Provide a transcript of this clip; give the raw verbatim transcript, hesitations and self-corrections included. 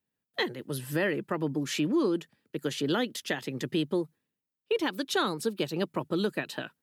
and it was very probable she would, because she liked chatting to people, he'd have the chance of getting a proper look at her.